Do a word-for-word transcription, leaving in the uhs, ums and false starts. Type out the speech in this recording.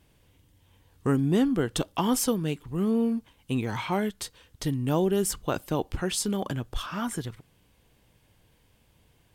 Remember to also make room in your heart to notice what felt personal in a positive way.